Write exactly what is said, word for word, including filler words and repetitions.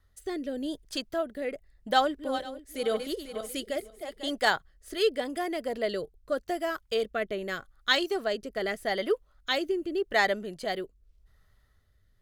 రాజస్థాన్లోని చిత్తౌడ్గఢ్, ధౌల్పూర్, సిరోహీ, సీకర్, ఇంకా శ్రీగంగానగర్లలో కొత్తగా ఏర్పాటైన ఐదు వైద్య కళాశాలలు ఐదింటిని ప్రారంభించారు.